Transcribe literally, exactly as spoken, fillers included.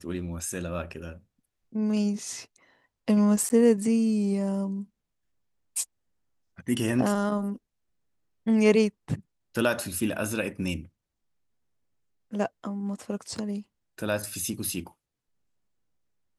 تقولي ممثلة بقى كده. ماشي. الممثلة دي أم... هديكي هنت. أم... يا ريت. طلعت في الفيل الأزرق اتنين. لا، ما اتفرجتش عليه. طلعت في سيكو سيكو.